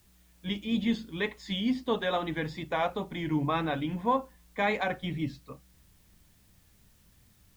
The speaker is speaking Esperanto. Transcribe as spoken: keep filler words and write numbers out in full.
Li iĝis lekciisto de la universitato pri rumana lingvo kaj arkivisto.